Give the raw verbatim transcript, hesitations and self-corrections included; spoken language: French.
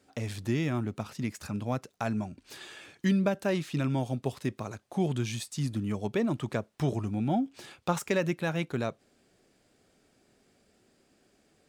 F D, hein, le parti d'extrême droite allemand. Une bataille finalement remportée par la Cour de justice de l'Union européenne, en tout cas pour le moment, parce qu'elle a déclaré que la